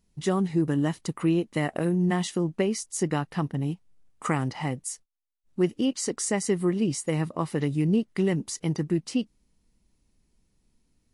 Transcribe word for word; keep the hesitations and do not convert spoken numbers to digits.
Jon Huber left to create their own Nashville-based cigar company, Crowned Heads. With each successive release, they have offered a unique glimpse into boutique